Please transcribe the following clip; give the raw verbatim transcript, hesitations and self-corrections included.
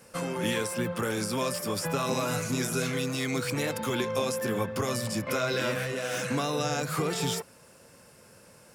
Если производство встало, незаменимых нет, коли острый вопрос в деталях. Малая, хочешь